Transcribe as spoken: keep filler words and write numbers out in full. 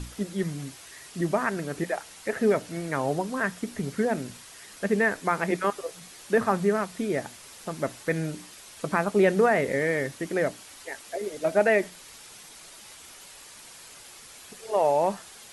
อิ่มๆอยู่บ้านหนึ่งอาทิตย์อะก็คือแบบเหงามากๆคิดถึงเพื่อนแล้วทีเนี้ยบางอาทิตย์เนาะด้วยความที่ว่าพี่อะแบบเป็นสภานักเรียนด้วยเออพี่ก็เลยแบบเนี่ยเอ้ยเราก็ได้หรอ